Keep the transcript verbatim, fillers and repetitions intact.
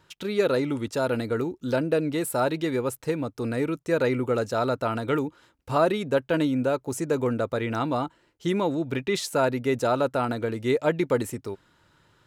ರಾಷ್ಟ್ರೀಯ ರೈಲು ವಿಚಾರಣೆಗಳು, ಲಂಡನ್ಗೆ ಸಾರಿಗೆ ವ್ಯವಸ್ಥೆ ಮತ್ತು ನೈಋತ್ಯ ರೈಲುಗಳ ಜಾಲತಾಣಗಳು ಭಾರೀ ದಟ್ಟಣೆಯಿಂದ ಕುಸಿತಗೊಂಡ ಪರಿಣಾಮ ಹಿಮವು ಬ್ರಿಟಿಷ್ ಸಾರಿಗೆ ಜಾಲತಾಣಗಳಿಗೆ ಅಡ್ಡಿಪಡಿಸಿತು.